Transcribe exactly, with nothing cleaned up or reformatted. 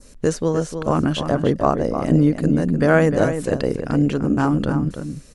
This will astonish everybody, and you can then bury their city under the mountain.